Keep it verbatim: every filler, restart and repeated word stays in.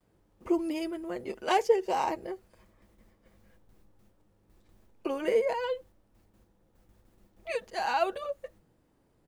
พรุ่งนี้มันวันหยุดราชการนะรู้หรือยังหยุดเช้าด้วย